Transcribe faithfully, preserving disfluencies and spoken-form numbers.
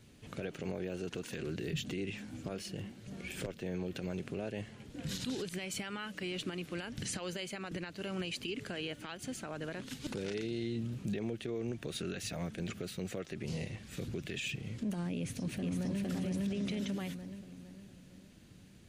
care promovează tot felul de știri false și foarte multă manipulare. Tu îți dai seama că ești manipulat? Sau îți dai seama de natură unei știri că e falsă sau adevărat? Păi, de multe ori nu poți să dai seama, pentru că sunt foarte bine făcute și... Da, este un fenomen, este un fenomen din ce în ce mai...